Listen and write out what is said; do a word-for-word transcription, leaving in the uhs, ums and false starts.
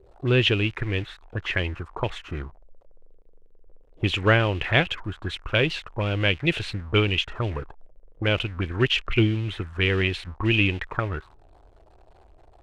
leisurely commenced a change of costume. His round hat was displaced by a magnificent burnished helmet, mounted with rich plumes of various brilliant colours.